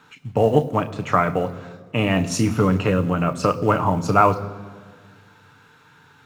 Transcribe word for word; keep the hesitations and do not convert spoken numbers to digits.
Both went to tribal, and Sifu and Caleb went up. So went home. So that was